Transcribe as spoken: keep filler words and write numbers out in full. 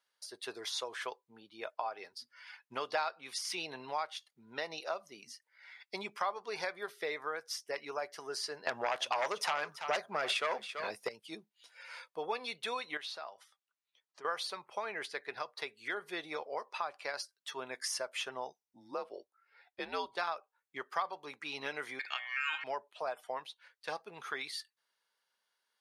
to their social media audience. No doubt you've seen and watched many of these, and you probably have your favorites that you like to listen and watch all the time, like my show, and I thank you. But when you do it yourself, there are some pointers that can help take your video or podcast to an exceptional level. And no doubt you're probably being interviewed on more platforms to help increase